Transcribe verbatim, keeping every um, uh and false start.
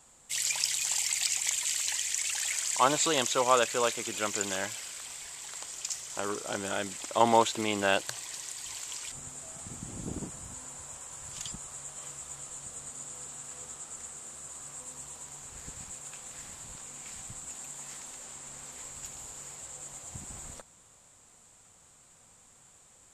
Honestly, I'm so hot I feel like I could jump in there. I, I mean, I almost mean that.